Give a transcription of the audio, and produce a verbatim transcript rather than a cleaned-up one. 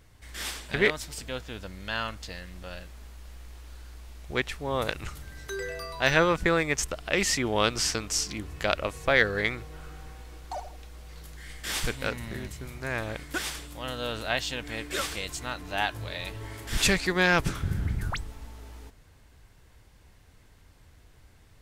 I know it's supposed to go through the mountain, but... Which one? I have a feeling it's the icy one, since you've got a fire ring. But hmm. other than that... One of those, I should have paid... Okay, it's not that way. Check your map!